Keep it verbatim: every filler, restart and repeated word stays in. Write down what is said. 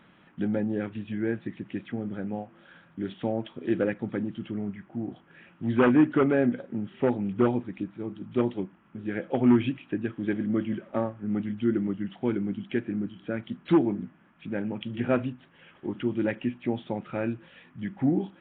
de manière visuelle, c'est que cette question est vraiment le centre et va l'accompagner tout au long du cours. Vous avez quand même une forme d'ordre qui est d'ordre, je dirais, horlogique, c'est-à-dire que vous avez le module un, le module deux, le module trois, le module quatre et le module cinq qui tournent finalement, qui gravitent autour de la question centrale du cours.